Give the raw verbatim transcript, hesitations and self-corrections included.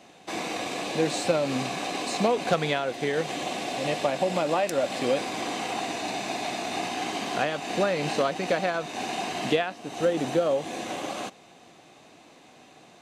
there's some smoke coming out of here, and if I hold my lighter up to it, I have flame, so I think I have gas that's ready to go.